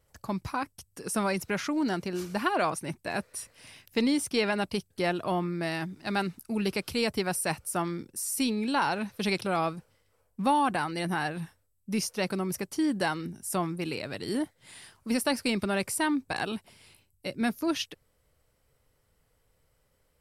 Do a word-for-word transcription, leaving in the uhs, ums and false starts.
kompakt som var inspirationen till det här avsnittet. För ni skrev en artikel om eh, ja, men, olika kreativa sätt som singlar försöker klara av vardagen i den här dystra ekonomiska tiden som vi lever i. Och vi ska strax gå in på några exempel. Eh, men först